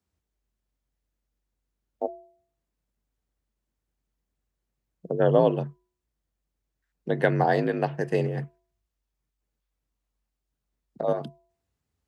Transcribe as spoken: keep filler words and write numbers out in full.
لا لا والله، مجمعين الناحيتين يعني. اه.